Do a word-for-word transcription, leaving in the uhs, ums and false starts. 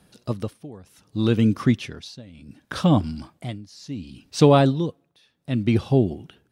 of the fourth living creature, saying, Come and see. So I looked, and behold,